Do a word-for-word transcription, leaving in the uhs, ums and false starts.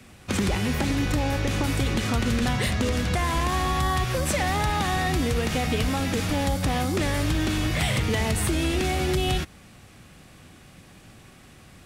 ฉันอยากให้ฝันของเธอเป็นความจริงอีกข้อขึ้นมาดวงตาของฉันหรือว่าแค่เพียงมองดูเธอเท่านั้นและเสียงนี้